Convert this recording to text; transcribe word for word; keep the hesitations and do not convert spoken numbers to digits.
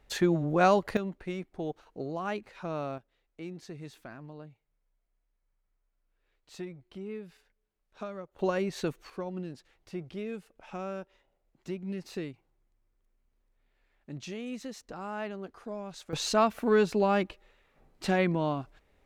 to welcome people like her into his family, to give her a place of prominence, to give her dignity. And Jesus died on the cross for sufferers like Tamar,